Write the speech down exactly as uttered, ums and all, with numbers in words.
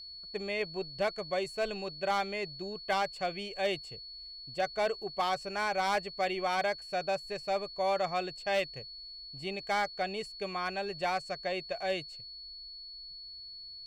भारतमे बुद्धक बैसल मुद्रामे दूटा छवि अछि, जकर उपासना राज परिवारक सदस्यसभ कऽ रहल छथि, जिनका कनिष्क मानल जा सकैत अछि।